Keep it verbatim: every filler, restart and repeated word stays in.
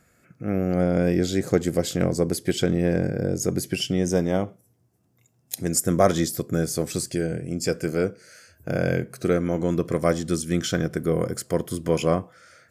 jeżeli chodzi właśnie o zabezpieczenie, zabezpieczenie jedzenia. Więc tym bardziej istotne są wszystkie inicjatywy, które mogą doprowadzić do zwiększenia tego eksportu zboża.